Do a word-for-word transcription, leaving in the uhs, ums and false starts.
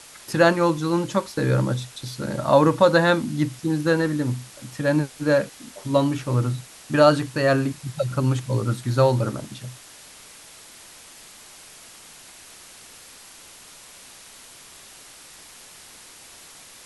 Tren yolculuğunu çok seviyorum açıkçası. Avrupa'da hem gittiğimizde ne bileyim treni de kullanmış oluruz. Birazcık da yerli takılmış oluruz. Güzel olur bence.